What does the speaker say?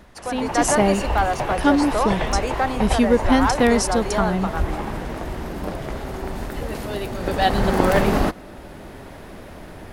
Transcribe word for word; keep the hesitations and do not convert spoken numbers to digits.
seemed to say, "Come reflect. If you repent, there is still time." Before they go to bed in the morning.